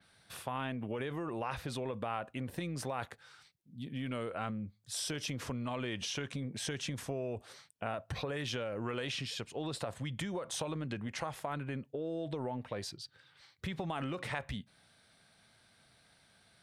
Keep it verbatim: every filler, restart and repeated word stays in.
find whatever life is all about in things like, you, you know, um, searching for knowledge, searching, searching for uh, pleasure, relationships, all this stuff. We do what Solomon did. We try to find it in all the wrong places. People might look happy.